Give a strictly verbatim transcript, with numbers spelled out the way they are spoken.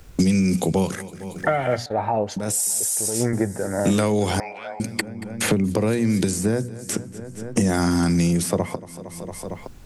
مين كبار. آه الصراحة أس- بس أسطوريين جدا اه. لو ه- في البرايم بالذات، يعني صراحة